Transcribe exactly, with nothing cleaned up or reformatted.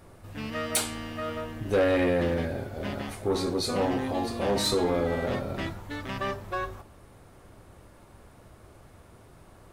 There, uh, of course, it was also uh,